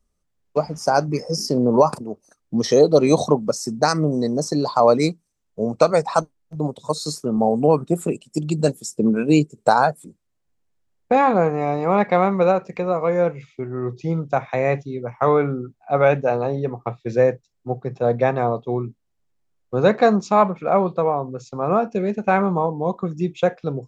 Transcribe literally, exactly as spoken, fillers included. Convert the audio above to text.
الواحد ساعات بيحس انه لوحده ومش هيقدر يخرج، بس الدعم من الناس اللي حواليه ومتابعة حد متخصص للموضوع بتفرق كتير جدا في استمرارية التعافي. فعلا يعني، وأنا كمان بدأت كده أغير في الروتين بتاع حياتي، بحاول أبعد عن أي محفزات ممكن ترجعني على طول. وده كان صعب في الأول طبعا، بس مع الوقت بقيت أتعامل مع المواقف دي بشكل